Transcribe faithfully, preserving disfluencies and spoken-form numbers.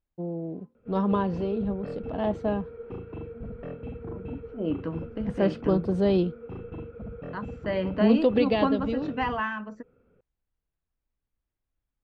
no no armazém, já vou separar essa Perfeito, essas perfeito. plantas aí. Tá certo. Muito Aí, tu- obrigada, quando você viu? estiver lá, você